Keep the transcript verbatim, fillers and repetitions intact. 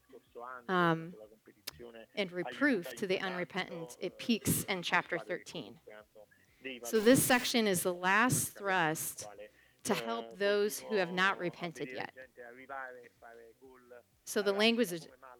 um, and reproof to the unrepentant, it peaks in chapter thirteen. So this section is the last thrust to help those who have not repented yet. So the language is,